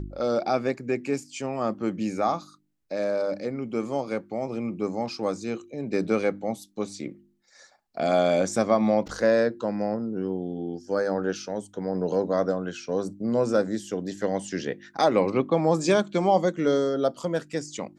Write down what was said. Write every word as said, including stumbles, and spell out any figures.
euh, avec des questions un peu bizarres euh, et nous devons répondre et nous devons choisir une des deux réponses possibles. Euh, ça va montrer comment nous voyons les choses, comment nous regardons les choses, nos avis sur différents sujets. Alors, je commence directement avec le, la première question.